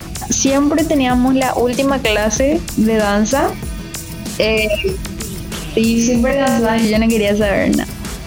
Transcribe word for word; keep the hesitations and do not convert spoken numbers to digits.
siempre teníamos la última clase de danza. Eh, y siempre danzaba y yo no quería saber nada.